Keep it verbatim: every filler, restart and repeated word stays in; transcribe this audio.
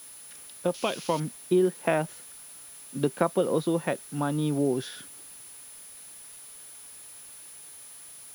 Apart from ill health, the couple also had money woes.